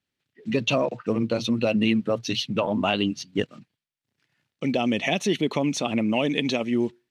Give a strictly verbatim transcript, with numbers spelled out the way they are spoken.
getaucht und das Unternehmen wird sich normalisieren. Und damit herzlich willkommen zu einem neuen Interview